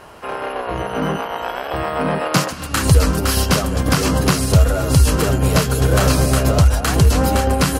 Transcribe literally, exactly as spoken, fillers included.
Zapuszczamy grunty zaraz, jak rasta.